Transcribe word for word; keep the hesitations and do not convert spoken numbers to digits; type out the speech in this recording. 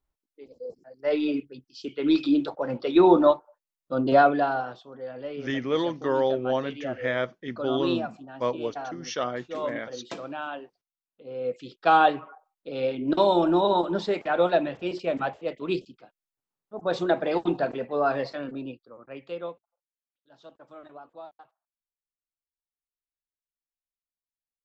la ley veintisiete mil quinientos cuarenta y uno, donde habla sobre la ley de the little girl wanted to have a balloon, but was too shy to ask. Eh, fiscal, eh, no, no, no se declaró la emergencia en materia turística. No puede ser una pregunta que le puedo hacer al ministro. Reitero, las otras fueron evacuadas